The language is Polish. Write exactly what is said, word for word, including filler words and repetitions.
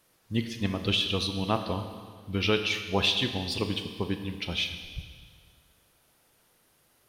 Nikt nie ma dość rozumu na to, by rzecz właściwą zrobić w odpowiednim czasie.